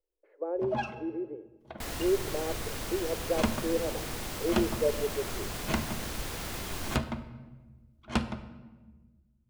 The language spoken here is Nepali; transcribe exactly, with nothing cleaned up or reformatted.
वाणी डीवीडी एक मार्च दुई हजार तेह्रमा रिलिज गरिएको थियो।